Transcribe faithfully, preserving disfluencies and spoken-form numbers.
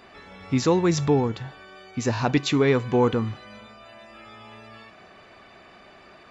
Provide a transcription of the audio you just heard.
He's always bored. He's a habitué of boredom.